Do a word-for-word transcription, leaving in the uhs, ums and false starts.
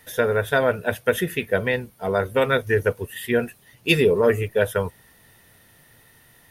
s'adreçaven específicament a les dones des de posicions ideològiques enfocades.